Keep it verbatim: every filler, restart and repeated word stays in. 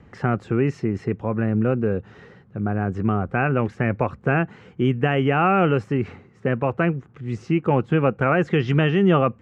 accentuer ces, ces problèmes-là de, de maladie mentale. Donc, c'est important. Et d'ailleurs, là, c'est, c'est important que vous puissiez continuer votre travail. Est-ce que j'imagine qu'il y aura